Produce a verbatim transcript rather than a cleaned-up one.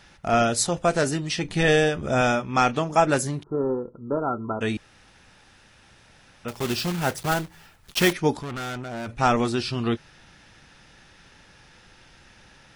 صحبت از این میشه که مردم قبل از این که برن برای خودشون حتما چک بکنن پروازشون رو